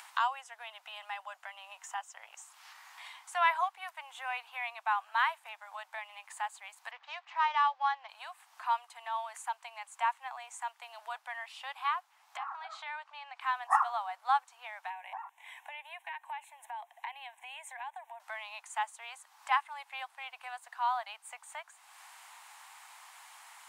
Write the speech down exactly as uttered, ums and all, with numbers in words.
always are going to be in my wood burning accessories. So I hope you've enjoyed hearing about my favorite wood burning accessories, but if you've tried out one that you've come to know is something that's definitely something a wood burner should have, definitely share with me in the comments below. I'd love to hear about it. But if you've got questions about any of these or other wood burning accessories, definitely feel free to give us a call at eight six six,